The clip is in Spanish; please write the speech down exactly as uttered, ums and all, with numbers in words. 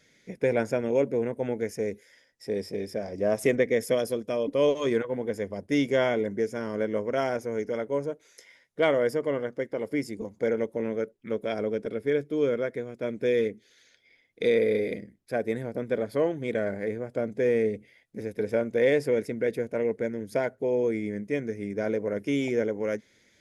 estés lanzando golpes, uno como que se, se, se o sea, ya siente que eso ha soltado todo y uno como que se fatiga, le empiezan a doler los brazos y toda la cosa. Claro, eso con respecto a lo físico, pero lo, con lo que, lo, a lo que te refieres tú, de verdad que es bastante, eh, o sea, tienes bastante razón. Mira, es bastante desestresante eso, el simple hecho de estar golpeando un saco y, ¿me entiendes? Y dale por aquí, dale por allá.